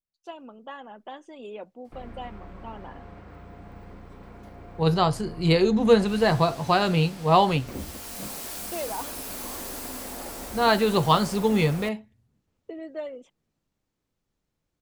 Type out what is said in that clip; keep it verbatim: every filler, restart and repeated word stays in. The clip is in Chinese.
在蒙大拿，但是也有部分在蒙大拿。我知道是，也有一部分是不是在怀怀俄明、怀俄明？对的。那就是黄石公园呗。对对对。